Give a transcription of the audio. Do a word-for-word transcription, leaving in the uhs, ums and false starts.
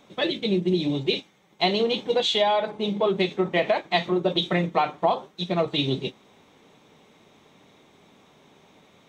well, you can easily use it. And unique to the share simple vector data across the different platforms, you can also use it.